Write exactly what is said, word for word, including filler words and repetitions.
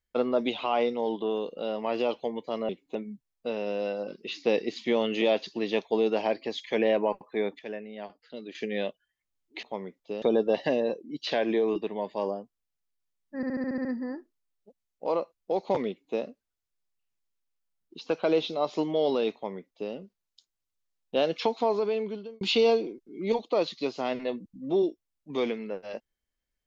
Yanlarında bir hain olduğu e, Macar komutanı gittim. E, işte ispiyoncuyu açıklayacak oluyor da herkes köleye bakıyor. Kölenin yaptığını düşünüyor. Komikti. Köle de içerliyor bu duruma falan. Hı hı. O, o komikti. İşte Kaleş'in asılma olayı komikti. Yani çok fazla benim güldüğüm bir şey yoktu açıkçası hani bu bölümde.